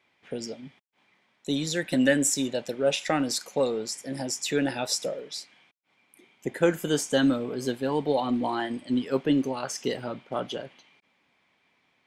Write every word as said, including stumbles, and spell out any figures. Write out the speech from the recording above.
Prism. The user can then see that the restaurant is closed and has two and a half stars. The code for this demo is available online in the Open Glass GitHub project.